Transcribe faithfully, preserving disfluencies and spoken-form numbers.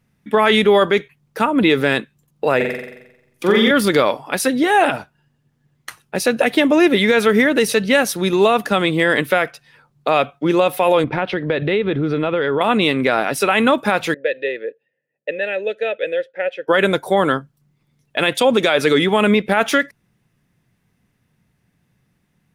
brought you to our big comedy event like three years ago. I said, yeah. I said, I can't believe it. You guys are here? They said, yes, we love coming here. In fact, uh, we love following Patrick Bet-David, who's another Iranian guy. I said, I know Patrick Bet-David. And then I look up and there's Patrick right in the corner. And I told the guys, I go, you want to meet Patrick?